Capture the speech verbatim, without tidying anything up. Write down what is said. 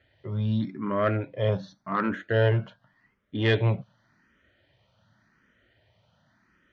wie man es anstellt, irgend